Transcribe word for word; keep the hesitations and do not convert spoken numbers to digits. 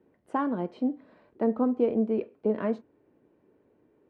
Zahnrädchen, dann kommt ihr in die, den Einstellungen